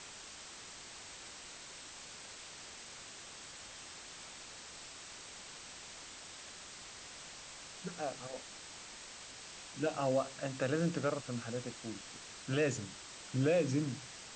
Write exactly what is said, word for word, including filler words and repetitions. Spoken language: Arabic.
لا هو لا هو انت لازم تجرب في محلات الفول، لازم لازم.